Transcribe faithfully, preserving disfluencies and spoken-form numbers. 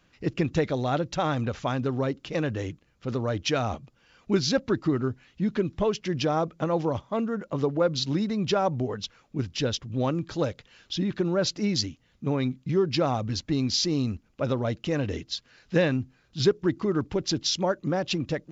It can take a lot of time to find the right candidate for the right job. With ZipRecruiter, you can post your job on over one hundred of the web's leading job boards with just one click, so you can rest easy knowing your job is being seen by the right candidates. Then, ZipRecruiter puts its smart matching technology